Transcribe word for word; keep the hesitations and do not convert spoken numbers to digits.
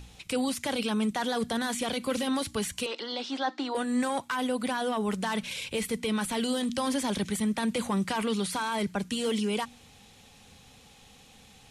que busca reglamentar la eutanasia. Recordemos pues que el legislativo no ha logrado abordar este tema. Saludo entonces al representante Juan Carlos Lozada del Partido Liberal.